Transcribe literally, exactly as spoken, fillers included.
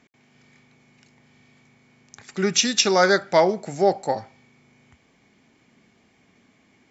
включи человек паук в окко